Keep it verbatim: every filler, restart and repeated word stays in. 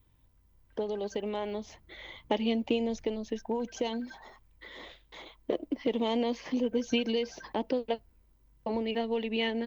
todos los hermanos argentinos que nos escuchan. Hermanos, decirles a toda la comunidad boliviana